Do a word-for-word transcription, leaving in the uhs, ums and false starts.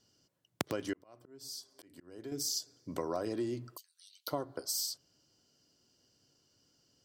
Plagiobothris figuratus, variety Carpus.